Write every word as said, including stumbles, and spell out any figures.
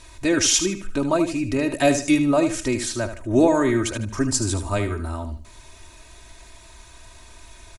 There sleep the mighty dead, as in life they slept, warriors and princes of high renown.